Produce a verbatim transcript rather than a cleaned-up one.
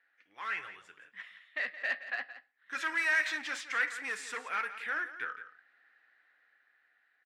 Line, Elizabeth. Because her reaction just strikes me as so out of character.